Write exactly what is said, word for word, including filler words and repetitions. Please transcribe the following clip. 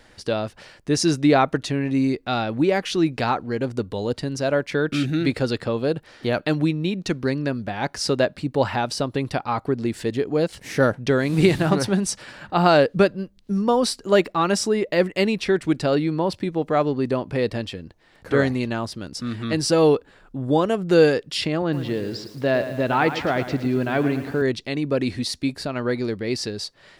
stuff. This is the opportunity. Uh, we actually got rid of the bulletins at our church mm-hmm. because of COVID. Yep. And we need to bring them back so that people have something to awkwardly fidget with sure. during the announcements. uh, but most, like, honestly, every, any church would tell you most people probably don't pay attention Correct. During the announcements. Mm-hmm. And so one of the challenges that, that I try to do, and I would encourage anybody who speaks on a regular basis,